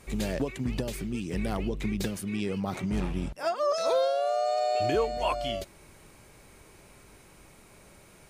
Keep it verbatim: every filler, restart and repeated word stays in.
at what can be done for me and not what can be done for me in my community. Oh. Milwaukee.